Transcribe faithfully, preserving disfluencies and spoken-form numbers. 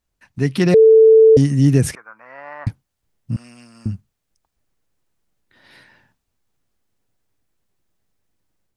できればいいいいですけどね。うん。